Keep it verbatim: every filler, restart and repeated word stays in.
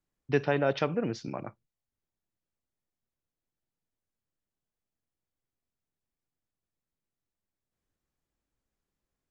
Detaylı açabilir misin bana?